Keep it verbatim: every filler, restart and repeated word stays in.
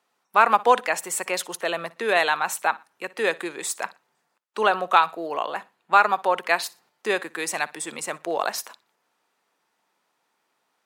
Varma-podcastissa keskustelemme työelämästä ja työkyvystä. Tule mukaan kuulolle. Varma-podcast työkykyisenä pysymisen puolesta.